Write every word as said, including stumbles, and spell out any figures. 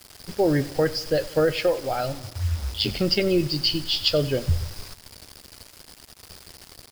People reports that for a short while, she continued to teach children.